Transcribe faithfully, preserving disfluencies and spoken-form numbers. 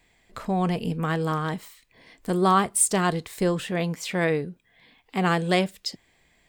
corner in my life, the light started filtering through, and I left